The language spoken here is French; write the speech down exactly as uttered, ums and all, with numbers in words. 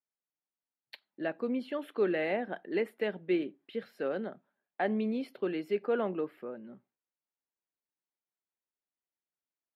La commission scolaire Lester B. Pearson administre les écoles anglophones.